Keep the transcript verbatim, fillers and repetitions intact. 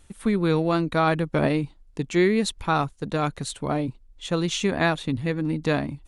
If we will one guide obey, the dreariest path, the darkest way, shall issue out in heavenly day.